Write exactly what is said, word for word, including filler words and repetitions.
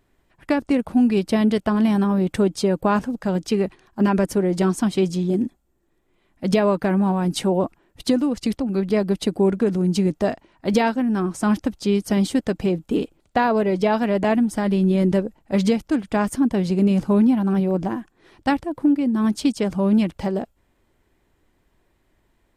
Kaptir Kongi Chandra Tangliana we Tochi, Quath Kajig, a number to the Johnson Shejin. A Java Karmawan Cho, Chilu Chitung of Jagachigurga Lunjita, a Jagarna, Sanstapchi, and shoot a paved. Tower a Jagar Darim Salini and the Jetul Trasant of Jigni Honier and Ayoda. Data Kongi Nanchi Honier Teller.